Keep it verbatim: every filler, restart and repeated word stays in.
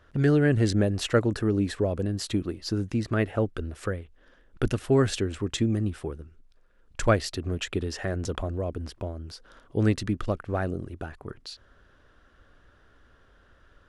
Miller and his men struggled to release Robin and Stuteley so that these might help in the fray, but the foresters were too many for them. Twice did Much get his hands upon Robin's bonds, only to be plucked violently backwards.